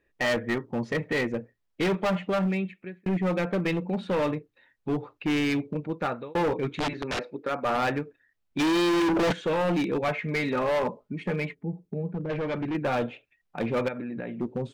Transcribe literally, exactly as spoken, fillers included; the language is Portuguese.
É, viu? Com certeza. Eu particularmente prefiro jogar também no console, porque o computador eu utilizo mais para o trabalho e o console eu acho melhor justamente por conta da jogabilidade. A jogabilidade do console